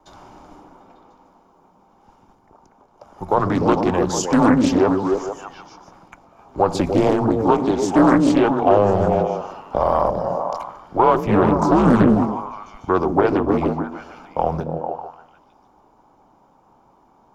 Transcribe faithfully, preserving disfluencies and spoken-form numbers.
We're going to be looking at stewardship. Once again, we looked at stewardship on, um, well, if you include Brother Weatherby on the